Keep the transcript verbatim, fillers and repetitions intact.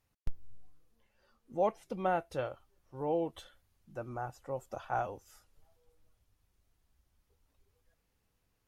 "What's the matter?" roared the master of the house.